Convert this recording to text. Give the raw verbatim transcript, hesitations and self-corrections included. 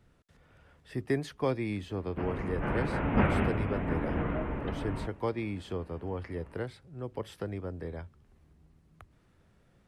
Si tens codi I S O de dues lletres, pots tenir bandera, però sense codi I S O de dues lletres no pots tenir bandera.